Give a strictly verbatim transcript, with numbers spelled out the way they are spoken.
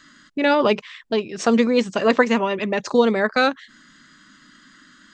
You know, like like some degrees, it's like like for example, in, in med school in America.